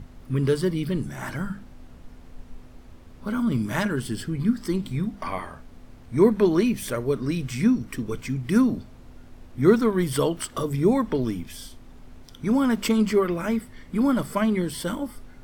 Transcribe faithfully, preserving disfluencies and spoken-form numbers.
I mean, does it even matter? What only matters is who you think you are. Your beliefs are what leads you to what you do. You're the results of your beliefs. You want to change your life? You want to find yourself?